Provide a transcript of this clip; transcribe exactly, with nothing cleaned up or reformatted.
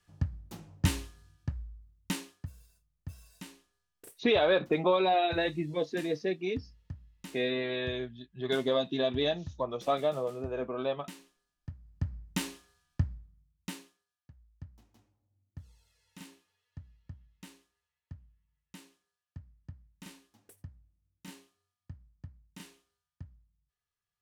Sí, a ver, tengo la, la Xbox Series X, que yo yo creo que va a tirar bien cuando salga, no, no tendré problema.